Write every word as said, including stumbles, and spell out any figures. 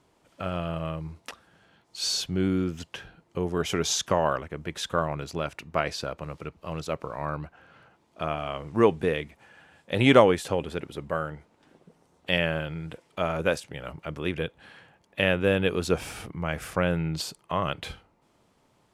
um, smoothed over sort of scar, like a big scar on his left bicep, on, on his upper arm, uh, real big. And he had always told us that it was a burn. And uh, that's, you know, I believed it. And then it was a f- my friend's aunt